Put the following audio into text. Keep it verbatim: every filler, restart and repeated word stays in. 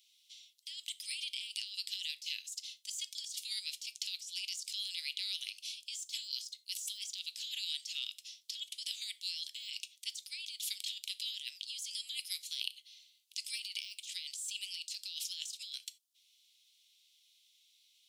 Dubbed grated egg avocado toast, the simplest form of TikTok's latest culinary darling is toast with sliced avocado on top, topped with a hard-boiled egg that's grated from top to bottom using a microplane. The grated egg trend seemingly took off last month.